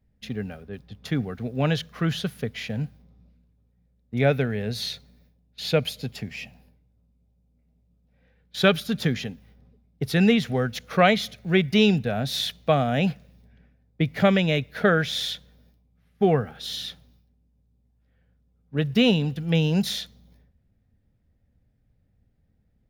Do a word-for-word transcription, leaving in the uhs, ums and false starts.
you to know, the, the two words. One is crucifixion. The other is substitution. Substitution. It's in these words, Christ redeemed us by becoming a curse for us. Redeemed means